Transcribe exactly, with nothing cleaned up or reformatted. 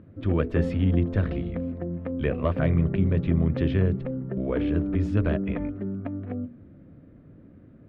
وتسهيل التغليف للرفع من قيمة المنتجات وجذب الزبائن.